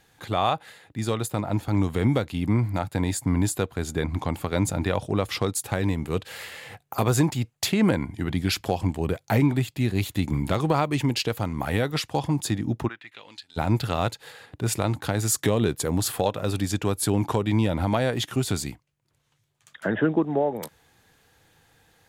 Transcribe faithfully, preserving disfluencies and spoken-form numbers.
klar, die soll es dann Anfang November geben, nach der nächsten Ministerpräsidentenkonferenz, an der auch Olaf Scholz teilnehmen wird. Aber sind die Themen, über die gesprochen wurde, eigentlich die richtigen? Darüber habe ich mit Stefan Mayer gesprochen, C D U-Politiker und Landrat des Landkreises Görlitz. Er muss fort also die Situation koordinieren. Herr Mayer, ich grüße Sie. Einen schönen guten Morgen.